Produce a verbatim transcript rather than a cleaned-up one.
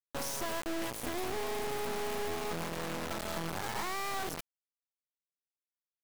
set me free.